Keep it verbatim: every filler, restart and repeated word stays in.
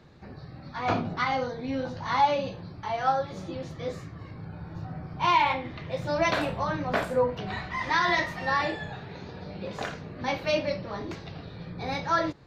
I I will use I I always use this, and it's already almost broken. Now let's try this, my favorite one, and it always